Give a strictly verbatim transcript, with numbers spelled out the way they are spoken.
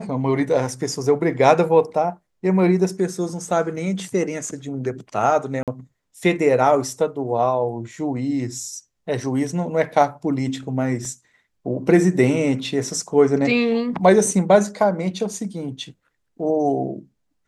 A maioria das pessoas é obrigada a votar e a maioria das pessoas não sabe nem a diferença de um deputado, né? Federal, estadual, juiz. É, juiz não, não é cargo político, mas o presidente, essas coisas, né? Sim. Mas assim, basicamente é o seguinte, o,